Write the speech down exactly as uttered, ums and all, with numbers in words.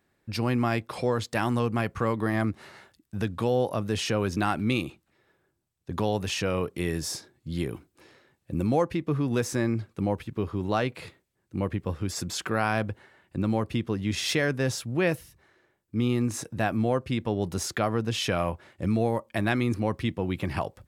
join my course, download my program. The goal of this show is not me. The goal of the show is you. And the more people who listen, the more people who like, the more people who subscribe, and the more people you share this with means that more people will discover the show, and more, and that means more people we can help.